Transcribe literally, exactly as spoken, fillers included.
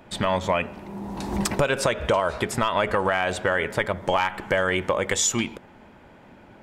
smells like. But it's like dark. It's not like a raspberry. It's like a blackberry, but like a sweet